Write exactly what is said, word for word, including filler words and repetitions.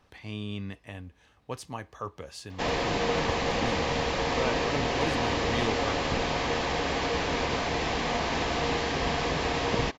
pain and what's my purpose in my life? What is my real purpose?